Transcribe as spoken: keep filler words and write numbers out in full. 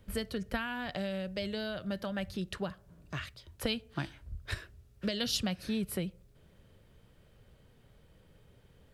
disait tout le temps, euh, ben là, mettons, maquille-toi. Arc. Tu sais? Ouais. Ben là, je suis maquillée, tu sais.